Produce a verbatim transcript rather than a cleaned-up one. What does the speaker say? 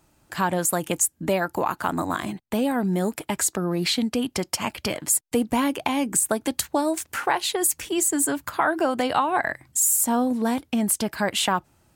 like it's their guac on the line. They are milk expiration date detectives. They bag eggs like the twelve precious pieces of cargo they are. So let Instacart shop